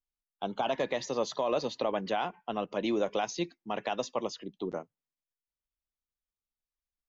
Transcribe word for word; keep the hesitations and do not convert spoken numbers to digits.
Encara que aquestes escoles es troben ja, en el període clàssic, marcades per l'escriptura.